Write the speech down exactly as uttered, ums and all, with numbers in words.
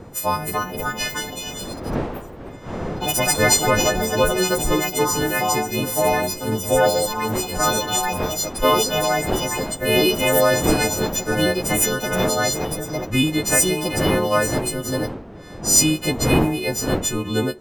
C contain the incident to limit